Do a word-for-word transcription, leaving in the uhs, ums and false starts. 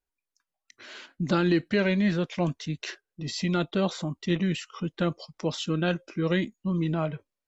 Dans les Pyrénées-Atlantiques, les sénateurs sont élus au scrutin proportionnel plurinominal.